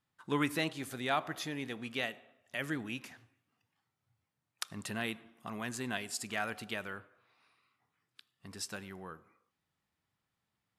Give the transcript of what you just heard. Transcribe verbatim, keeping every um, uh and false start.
Lord, we thank you for the opportunity that we get every week and tonight on Wednesday nights to gather together and to study your word.